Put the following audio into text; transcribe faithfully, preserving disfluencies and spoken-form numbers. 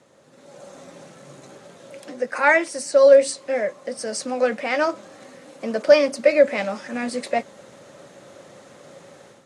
The car is a solar, or it's a smaller panel, and the plane it's a bigger panel, and I was expecting